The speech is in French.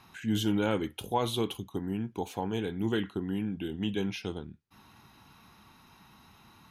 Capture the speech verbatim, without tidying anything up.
fusionna avec trois autres communes pour former la nouvelle commune de Middenschouwen.